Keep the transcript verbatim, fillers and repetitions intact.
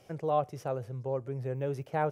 Mental artist Alison Boyd brings her nosy cow